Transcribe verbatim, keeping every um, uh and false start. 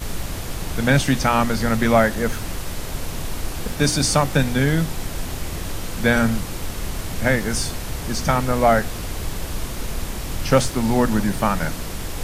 The ministry time is going to be like, if, if this is something new, then hey, it's it's time to like trust the Lord with your finances.